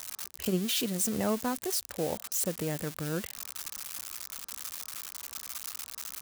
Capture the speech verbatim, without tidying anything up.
"Pity she doesn't know about this pool," said the other bird.